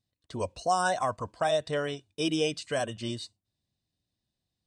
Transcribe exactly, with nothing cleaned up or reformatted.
to apply our proprietary eighty-eight strategies